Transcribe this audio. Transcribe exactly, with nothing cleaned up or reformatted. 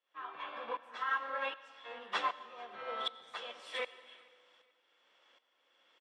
Our anger was